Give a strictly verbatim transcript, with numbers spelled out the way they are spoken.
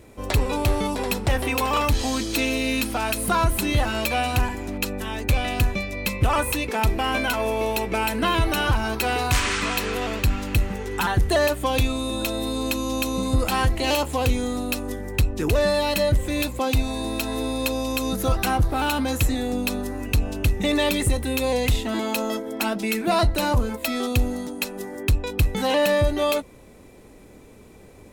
If you want Gucci, Versace, aga, aga. Dolce Gabbana, oh, banana, aga. I stay for you, I care for you. The way I dey feel for you, so I promise you. In every situation, I'll be right there with you. Say no.